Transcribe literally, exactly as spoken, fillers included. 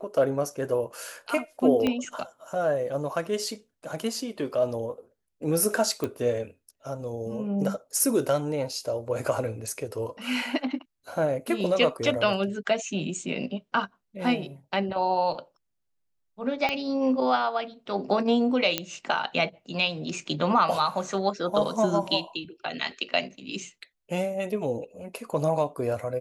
ことありますけど、結あ、本当に構、いいですか？ははい、あの、激し、激しいというか、あの、難しくて、あの、うん。だ、すぐ断念した覚えがあるんですけど、はい、結構いい、ちょ、長くちょっとやられて。難しいですよね。あ、はい。ええ、あの、ボルダリングは割とごねんぐらいしかやってないんですけど、まあまあ、あ、細々はと続けてはは。いるかなって感じです。ええ、でも、結構長くやられ